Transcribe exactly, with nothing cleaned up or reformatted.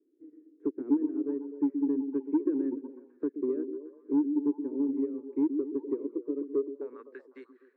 Zusammenarbeit zwischen den verschiedenen Verkehrsinstitutionen hier auch gibt, ob das die Autofahrer sind, ob das die